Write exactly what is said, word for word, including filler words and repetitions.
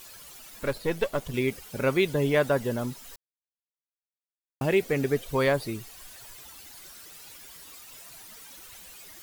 ਪ੍ਰਸਿੱਧ ਅਥਲੀਟ ਰਵੀ ਦਹੀਆ ਦਾ ਜਨਮ ਮਾਹਰੀ ਪਿੰਡ ਵਿੱਚ ਹੋਇਆ ਸੀ।